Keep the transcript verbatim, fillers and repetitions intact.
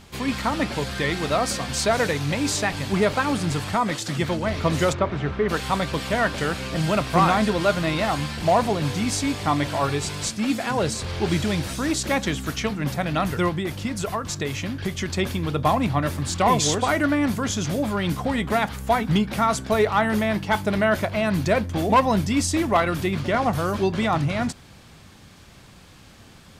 Free Comic Book Day with us on Saturday, May second. We have thousands of comics to give away. Come dressed up as your favorite comic book character and win a prize. From nine to eleven a m, Marvel and D C comic artist Steve Ellis will be doing free sketches for children ten and under. There will be a kids' art station, picture taking with a bounty hunter from Star a Wars, Spider-Man versus Wolverine choreographed fight, meet cosplay Iron Man, Captain America, and Deadpool. Marvel and D C writer Dave Gallagher will be on hand.